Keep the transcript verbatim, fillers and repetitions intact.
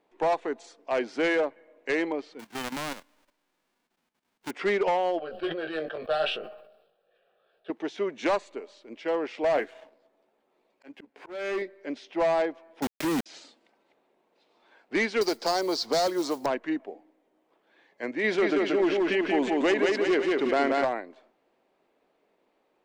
prophets Isaiah, Amos, and Jeremiah, to treat all with dignity and compassion, to pursue justice and cherish life, and to pray and strive for peace. These are the timeless values of my people, and these are the Jewish people's greatest gift to mankind.